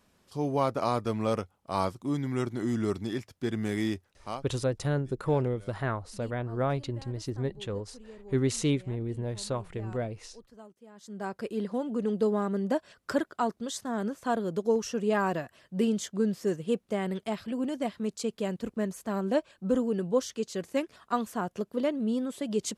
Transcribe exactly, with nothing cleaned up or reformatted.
Howwada adamlar azyk önümlerini öýlerini iltip bermegi. But as I turned the corner of the house, I ran right into Missus Mitchell's, who received me with no soft embrace. otuz alty ýaşyndaky Ilhom günüň dowamında kırk altmış sany sargydy gowşur ýary. Dynç günsiz hepdäniň ähli güni zähmet çekýän Türkmenistanly bir güni boş geçirseň, aňsatlyk bilen minusa geçip